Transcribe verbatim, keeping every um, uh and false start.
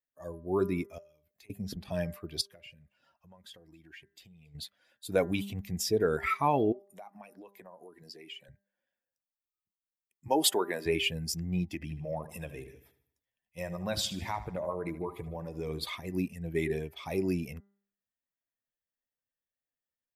are worthy of taking some time for discussion amongst our leadership teams so that we can consider how that might look in our organization. Most organizations need to be more innovative. And unless you happen to already work in one of those highly innovative, highly